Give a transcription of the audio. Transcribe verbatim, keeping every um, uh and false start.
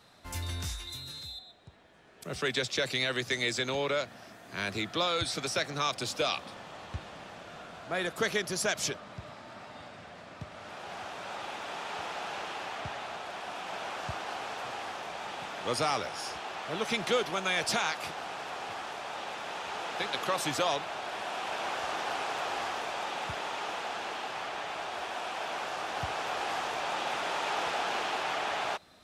Referee just checking everything is in order, and he blows for the second half to start. Made a quick interception. Rosales. They're looking good when they attack. I think the cross is on.